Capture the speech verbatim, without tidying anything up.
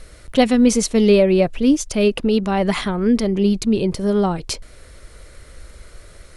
Clever Missus Valeria, please take me by the hand and lead me into the light.